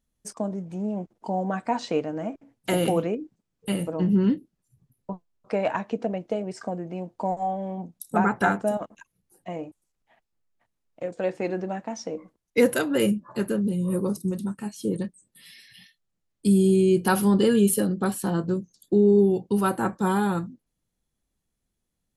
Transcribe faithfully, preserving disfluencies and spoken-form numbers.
escondidinho com macaxeira, né? O É, purê, é. pronto. Uhum. Porque aqui também tem o escondidinho com Com batata. batata. É, eu prefiro o de macaxeira. Eu também, eu também. Eu gosto muito de macaxeira. E tava uma delícia ano passado. O, o vatapá.